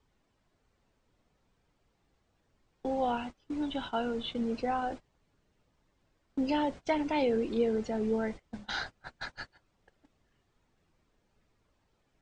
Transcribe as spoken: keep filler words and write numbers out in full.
哇，听上去好有趣！你知道，你知道加拿大有也有个叫 York 的吗？